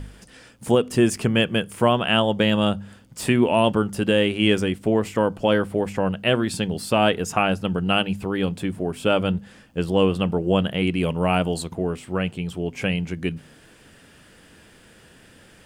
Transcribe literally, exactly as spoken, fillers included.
flipped his commitment from Alabama to Auburn today. He is a four-star player, four-star on every single site, as high as number ninety-three on two forty-seven, as low as number one eighty on Rivals. Of course, rankings will change a good